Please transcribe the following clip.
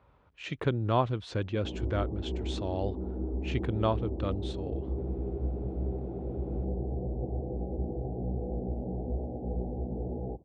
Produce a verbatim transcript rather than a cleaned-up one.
She could not have said yes to that, Mister Saul. She could not have done so.